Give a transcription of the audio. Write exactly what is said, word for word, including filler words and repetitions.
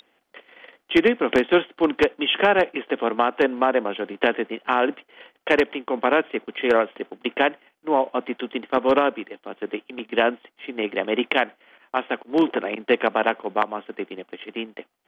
Cei doi profesori spun că mișcarea este formată în mare majoritate din albi, care prin comparație cu ceilalți republicani nu au atitudini favorabile față de imigranți și negri americani, asta cu mult înainte ca Barack Obama să devină președinte.